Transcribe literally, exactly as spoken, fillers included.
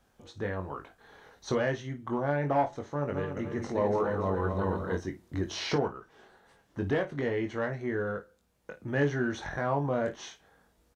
downward. So as you grind off the front of it, it gets lower and lower and lower as it gets shorter. The depth gauge right here measures how much